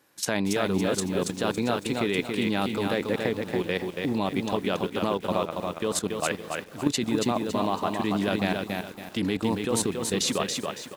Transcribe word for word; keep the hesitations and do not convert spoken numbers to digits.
ဆိုင်နေရလို့ဆိုပြီးတော့ကြာခင်ကဖြစ်ခဲ့တဲ့ကင်ညာကုန်တိုက်တိုက်ခိုက်မှုကိုလည်းဥမာပြီးထောက်ပြပြီးတမန်တော်ဘာကပြောဆိုပါတယ်အခုချိန်ဒီသမဥပမာဟာထွေထွေညီလာခံဒီမိကုံပြောဆိုလို့ဆက်ရှိပါရှိပါ